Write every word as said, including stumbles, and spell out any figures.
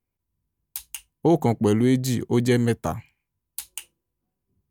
Ọ̀kan pẹ̀lú èjì ó jẹ́ mẹ́ta.